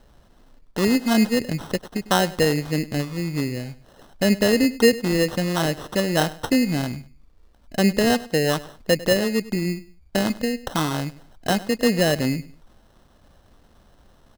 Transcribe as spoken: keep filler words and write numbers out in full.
three hundred sixty-five days in every year, and thirty good years in life still left to him, and therefore that there would be ample time after the wedding